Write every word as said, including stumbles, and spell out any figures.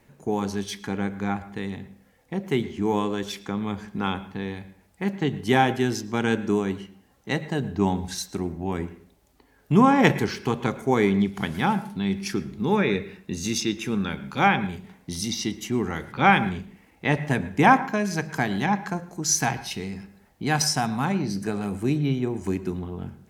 козочка рогатая, это елочка мохнатая, это дядя с бородой, это дом с трубой. Ну а это что такое непонятное, чудное, с десятью ногами, с десятью рогами? Это бяка-закаляка кусачая. Я сама из головы ее выдумала.